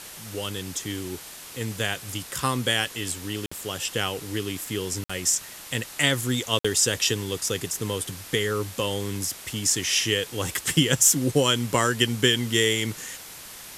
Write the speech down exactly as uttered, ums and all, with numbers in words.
one and two, in that the combat is really fleshed out, really feels nice, and every other section looks like it's the most bare bones piece of shit, like P S one bargain bin game.